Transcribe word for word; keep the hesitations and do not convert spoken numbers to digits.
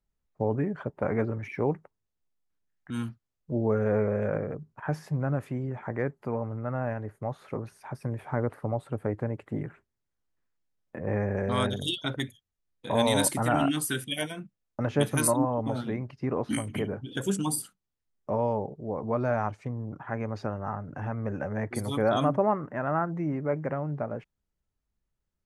فاضي، خدت اجازة من الشغل. امم. وحاسس ان انا في حاجات، رغم ان انا يعني في مصر، بس حاسس ان في حاجات في مصر فايتاني كتير. اه، ده اه. حقيقة على فكرة. يعني ناس آه، كتير انا من مصر فعلا انا شايف ان بتحس ان اه هم مصريين كتير اصلا كده. ما شافوش مصر. اه، و- ولا عارفين حاجة مثلا عن اهم الاماكن بالظبط، وكده. انا اه. طبعا يعني انا عندي باك جراوند على